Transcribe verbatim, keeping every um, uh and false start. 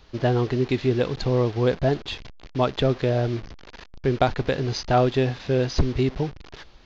And then I'm going to give you a little tour of Workbench. Might jog, um, bring back a bit of nostalgia for some people.